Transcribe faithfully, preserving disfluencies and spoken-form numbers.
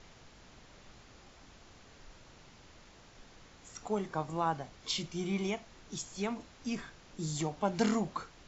сколько влада четыре лет и семь их ее подруг